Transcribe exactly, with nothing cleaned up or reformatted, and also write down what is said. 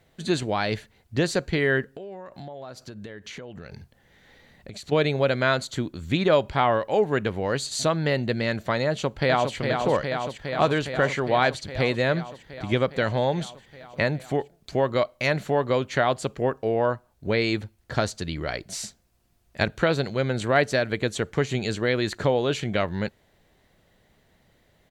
his wife, disappeared, or molested their children. Exploiting what amounts to veto power over a divorce, some men demand financial payouts from the court. Others pressure wives to pay them, to give up their homes, and for, forego, and forego child support or waive custody rights. At present, women's rights advocates are pushing Israel's coalition government